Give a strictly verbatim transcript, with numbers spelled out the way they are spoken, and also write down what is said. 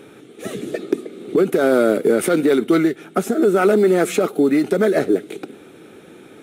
وانت يا فندي اللي بتقول لي اصل انا زعلان من هي في شقه دي، انت مال اهلك؟